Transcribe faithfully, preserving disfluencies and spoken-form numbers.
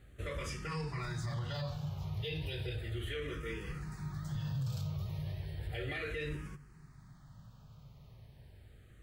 Capacitado para desarrollar dentro de esta institución desde, al margen